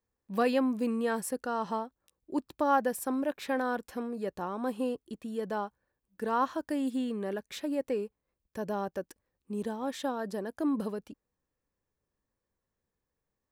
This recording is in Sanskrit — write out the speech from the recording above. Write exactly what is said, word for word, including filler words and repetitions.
वयं विन्यासकाः उत्पादसंरक्षणार्थं यतामहे इति यदा ग्राहकैः न लक्ष्यते तदा तत् निराशाजनकं भवति।